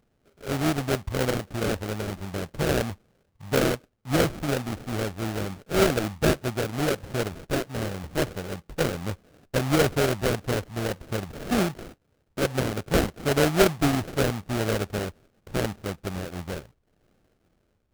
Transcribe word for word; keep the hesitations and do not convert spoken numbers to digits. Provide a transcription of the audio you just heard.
a really good planning tool for the managing dot com. But yes, C N B C has reruns early, but they got a new episode of Statman and Hustle at ten, and U S A will broadcast a new episode of Suits at nine o'clock. So there would be some theoretical conflict in that regard.